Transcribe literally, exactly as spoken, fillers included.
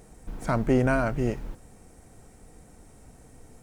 สามปีหน้าพี่